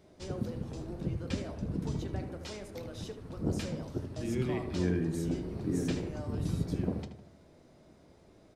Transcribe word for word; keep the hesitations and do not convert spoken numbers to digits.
Beauty. Beauty, dude. Beauty.